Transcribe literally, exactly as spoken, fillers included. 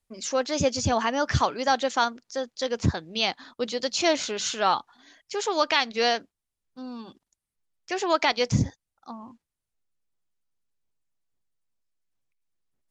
你说这些之前，我还没有考虑到这方这这个层面。我觉得确实是哦，就是我感觉，嗯，就是我感觉他，嗯